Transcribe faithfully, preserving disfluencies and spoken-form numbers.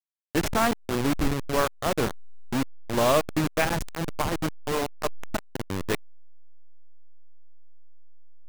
This time, we're leading into our other love and fast and vibrant world of music.